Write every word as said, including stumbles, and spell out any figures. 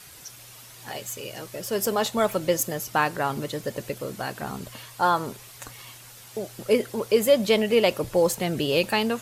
I see. Okay. So it's a much more of a business background, which is the typical background. Um, w- is, is it generally like a post M B A kind of